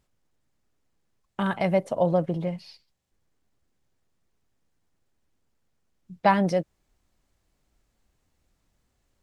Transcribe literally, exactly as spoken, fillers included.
Aa, evet olabilir. Bence